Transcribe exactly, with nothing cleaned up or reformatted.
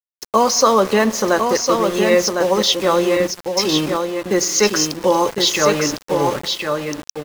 Also again selected also for the year's All-Australian team, his sixth All-Australian All-Australian